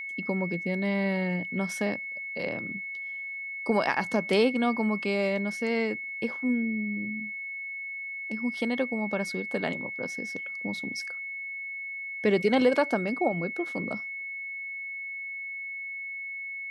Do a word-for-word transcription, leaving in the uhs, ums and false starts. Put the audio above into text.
y como que tiene, no sé, em, como hasta tecno, como que, no sé, es un, es un género como para subirte el ánimo, por así decirlo, como su música. Pero tiene letras también como muy profundas.